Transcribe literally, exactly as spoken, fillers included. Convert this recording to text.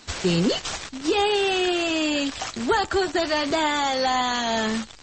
Seni? Yay! Wako daladala!